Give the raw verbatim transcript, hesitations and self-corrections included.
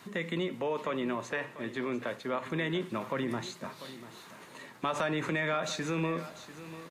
敵にボートに乗せ、自分たちは船に残りました。まさに船が沈む